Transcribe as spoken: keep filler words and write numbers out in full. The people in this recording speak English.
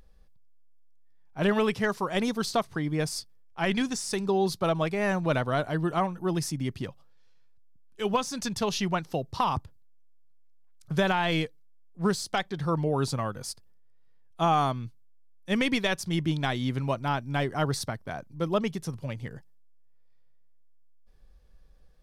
I didn't really care for any of her stuff previous. I knew the singles, but I'm like, eh, whatever. I, I, I don't really see the appeal. It wasn't until she went full pop that I respected her more as an artist. Um, and maybe that's me being naive and whatnot, and I, I respect that. But let me get to the point here.